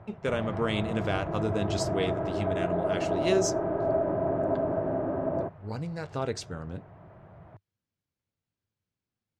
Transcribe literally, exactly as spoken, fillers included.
think that I'm a brain in a vat other than just the way that the human animal actually is. But running that thought experiment